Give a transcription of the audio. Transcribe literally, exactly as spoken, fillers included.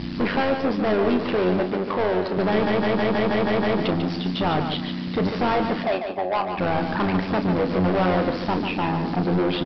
We felt as though we three had been called to the very agents to judge, to decide the fate of a wanderer coming suddenly from a world of sunshine and illusion.